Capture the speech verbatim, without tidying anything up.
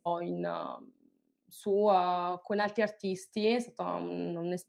in su uhm, con altri artisti, è stata un un'es